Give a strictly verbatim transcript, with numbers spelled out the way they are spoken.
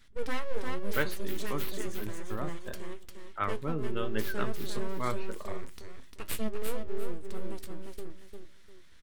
Wrestling costumes and karate are well-known examples of martial arts.